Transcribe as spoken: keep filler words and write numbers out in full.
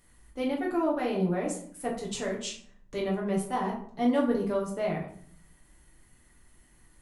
They never go away anywheres, except to church. They never miss that, and nobody goes there.